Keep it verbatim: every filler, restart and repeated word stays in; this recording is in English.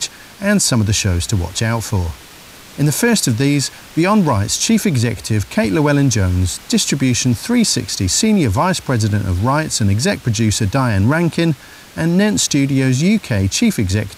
and some of the shows to watch out for. In the first of these, Beyond Wright's Chief Executive Kate Llewellyn-Jones, Distribution three sixty Senior Vice President of Rights and Exec Producer Diane Rankin, and Nent Studios U K Chief Executive